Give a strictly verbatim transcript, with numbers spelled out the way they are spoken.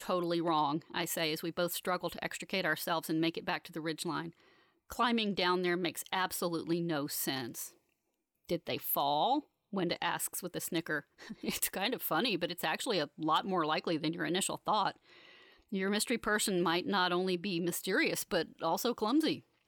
totally wrong, I say, as we both struggle to extricate ourselves and make it back to the ridgeline. Climbing down there makes absolutely no sense. Did they fall? Wenda asks with a snicker. It's kind of funny, but it's actually a lot more likely than your initial thought. Your mystery person might not only be mysterious, but also clumsy.